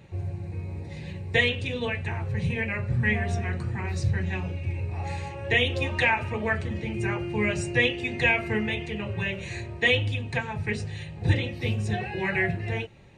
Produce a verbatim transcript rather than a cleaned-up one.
Thank you, Lord God, for hearing our prayers and our cries for help. Thank you, God, for working things out for us. Thank you, God, for making a way. Thank you, God, for putting things in order. Thank